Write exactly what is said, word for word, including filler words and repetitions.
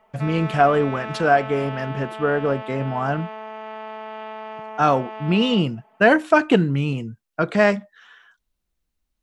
me and Kelly went to that game in Pittsburgh, like game one. Oh, mean. They're fucking mean. Okay.